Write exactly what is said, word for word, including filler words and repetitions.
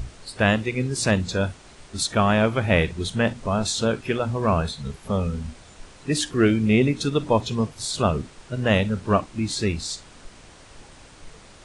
Standing in the centre, the sky overhead was met by a circular horizon of foam. This grew nearly to the bottom of the slope, and then abruptly ceased.